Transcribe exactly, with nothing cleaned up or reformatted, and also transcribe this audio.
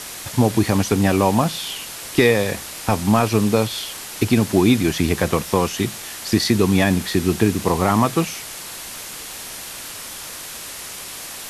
βαθμό που είχαμε στο μυαλό μας και θαυμάζοντας εκείνο που ο ίδιος είχε κατορθώσει στη σύντομη άνοιξη του τρίτου προγράμματος,